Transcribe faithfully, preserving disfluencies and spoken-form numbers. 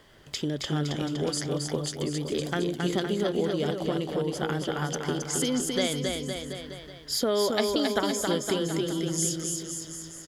Tina Turner and What's Lost Got D V D, and you can think of all the iconic roles that Angela has played since then. So I think that's the thing with these